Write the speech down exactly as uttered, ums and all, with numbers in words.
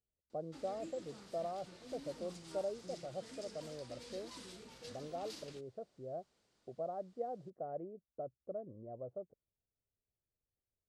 पञ्चाशदुत्तराष्टशतोत्तरैकसहस्रतमे वर्षे बंगाल प्रदेशस्य उपराज्याधिकारी तत्र न्यवसत्।